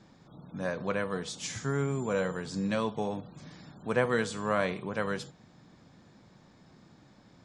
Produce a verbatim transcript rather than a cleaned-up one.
that whatever is true, whatever is noble, whatever is right, whatever is